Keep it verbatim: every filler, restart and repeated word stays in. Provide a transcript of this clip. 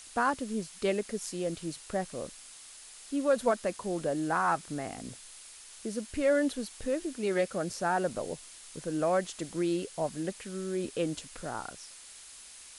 Part of his delicacy and his prattle, he was what they called a live man. His appearance was perfectly reconcilable with a large degree of literary enterprise.